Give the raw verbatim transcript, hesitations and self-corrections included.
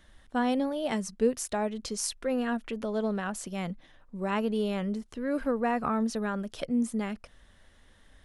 Finally, as Boots started to spring after the little mouse again, Raggedy Ann threw her rag arms around the kitten's neck.